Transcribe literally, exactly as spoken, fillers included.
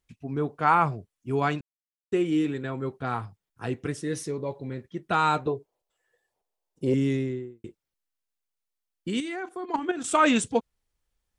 tipo, o meu carro, eu ainda tenho ele, né, o meu carro. Aí precisa ser o documento quitado. E, e foi mais ou menos só isso, porque